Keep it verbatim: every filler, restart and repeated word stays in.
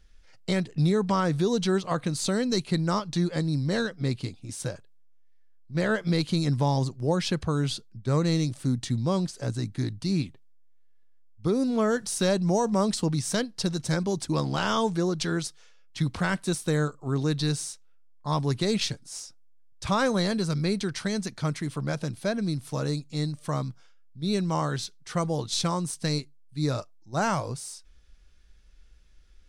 And nearby villagers are concerned they cannot do any merit making, he said. Merit making involves worshippers donating food to monks as a good deed. Boonlert said more monks will be sent to the temple to allow villagers to practice their religious obligations. Thailand is a major transit country for methamphetamine flooding in from Myanmar's troubled Shan State via Laos.